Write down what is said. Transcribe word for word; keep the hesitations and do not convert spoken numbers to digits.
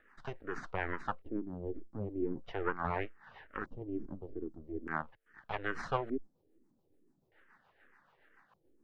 skip this virus up to now Romeo Chou En-lai, a Chinese ambassador to Vietnam, and the Soviet